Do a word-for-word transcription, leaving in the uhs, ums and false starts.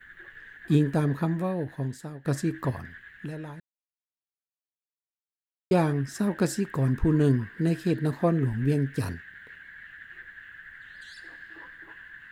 อิงตามคำเว้าของชาวกสิกรและหลายอย่างชาวกสิกรผู้หนึ่งในเขตนครหลวงเวียงจันทน์